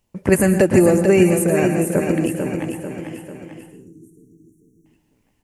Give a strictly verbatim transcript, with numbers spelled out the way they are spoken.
representativos de esa, de esta película.